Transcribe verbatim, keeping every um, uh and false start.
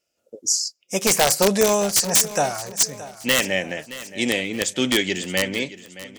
Εκεί στα στούντιο είναι σιτά. Ναι, ναι, ναι. Είναι, είναι στούντιο γυρισμένοι.